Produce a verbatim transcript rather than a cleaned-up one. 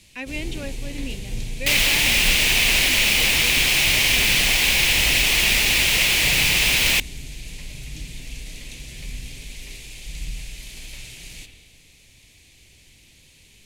I ran joyfully to meet him, very glad.